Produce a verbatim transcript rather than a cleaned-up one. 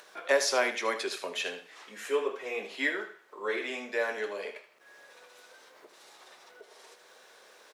S I joint dysfunction, you feel the pain here, radiating down your leg.